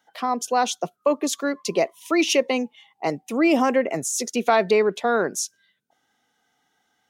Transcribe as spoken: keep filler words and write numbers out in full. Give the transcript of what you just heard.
com slash the focus group to get free shipping and three hundred sixty-five day returns.